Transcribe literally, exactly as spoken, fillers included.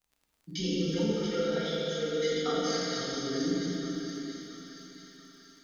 Die im Burgbereich erfolgten Ausgrabungen